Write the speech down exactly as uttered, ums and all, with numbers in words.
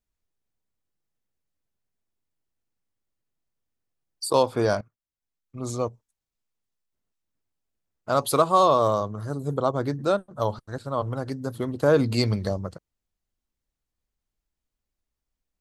صافي يعني. بالظبط. انا بصراحه من الحاجات اللي بحب العبها جدا او الحاجات اللي انا بعملها جدا في اليوم بتاعي الجيمنج عامه.